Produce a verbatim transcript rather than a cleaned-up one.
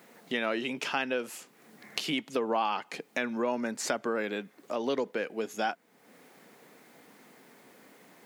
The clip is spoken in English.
you know, you can kind of keep The Rock and Roman separated a little bit with that